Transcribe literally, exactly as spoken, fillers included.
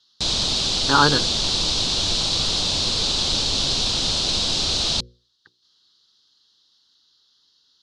E, aynen.